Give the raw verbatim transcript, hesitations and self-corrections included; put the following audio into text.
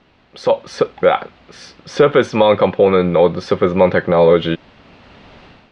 so, so, surface mount component or the surface mount technology